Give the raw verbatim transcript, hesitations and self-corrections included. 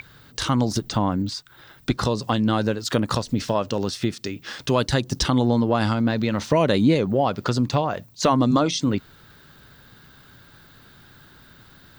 tunnels at times because I know that it's going to cost me five dollars fifty. Do I take the tunnel on the way home maybe on a Friday? Yeah. Why? Because I'm tired. So I'm emotionally